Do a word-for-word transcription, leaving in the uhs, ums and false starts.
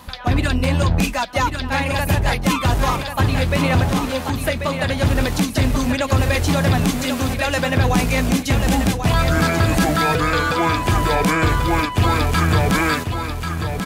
Why we don't nail big up, yeah, we don't nail a set like Giga. Party the penny, I'm a two year food, say, both that you're going to choose and do. We don't want to bet you on my losing, do the eleven of a wine game, you just never wine.